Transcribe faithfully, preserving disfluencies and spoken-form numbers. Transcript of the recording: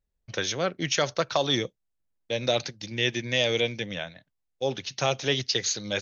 avantajı var. üç hafta kalıyor. Ben de artık dinleye dinleye öğrendim yani. Oldu ki tatile gideceksin